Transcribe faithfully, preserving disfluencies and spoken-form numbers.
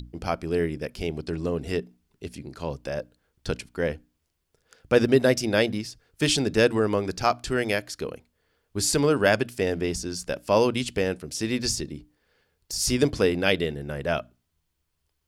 popularity that came with their lone hit, if you can call it that, Touch of Grey. By the mid nineteen nineties, Fish and the Dead were among the top touring acts going, with similar rabid fan bases that followed each band from city to city to see them play night in and night out.